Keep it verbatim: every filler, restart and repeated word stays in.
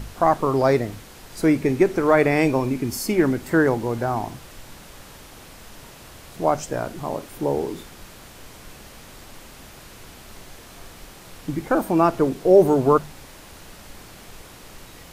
proper lighting so you can get the right angle and you can see your material go down. Let's watch that, how it flows. And be careful not to overwork